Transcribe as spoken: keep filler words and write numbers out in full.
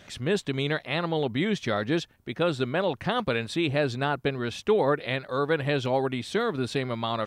misdemeanor animal abuse charges because the mental competency has not been restored, and Irvin has already served the same amount of